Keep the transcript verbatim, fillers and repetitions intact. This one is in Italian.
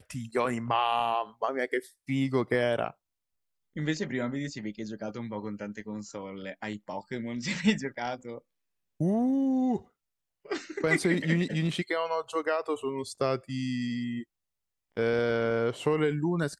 bottiglioni, mamma mia che figo che era. Invece prima mi dicevi che hai giocato un po' con tante console. Ai Pokémon ci hai giocato? Uh, penso gli, uni- gli unici che non ho giocato sono stati eh, Sole e Luna e